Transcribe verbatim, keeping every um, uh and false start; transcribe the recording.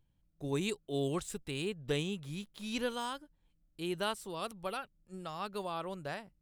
कोई ओट्स ते देहीं गी की रलाग? एह्दा सोआद बड़ा नागवार होंदा ऐ।